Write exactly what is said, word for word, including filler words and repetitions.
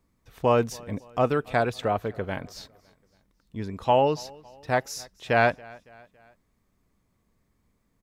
floods, and other catastrophic events using calls, texts, chat,